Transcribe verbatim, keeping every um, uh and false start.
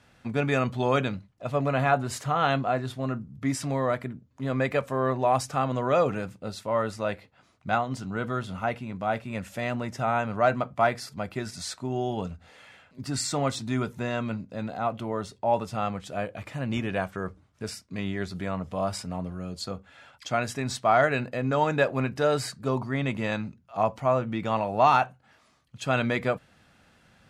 I'm going to be unemployed, and if I'm going to have this time, I just want to be somewhere where I could, you know, make up for lost time on the road, if, as far as like mountains and rivers and hiking and biking and family time and riding my bikes with my kids to school and just so much to do with them and, and outdoors all the time, which I, I kind of needed after this many years of being on a bus and on the road. So trying to stay inspired and, and knowing that when it does go green again, I'll probably be gone a lot, trying to make up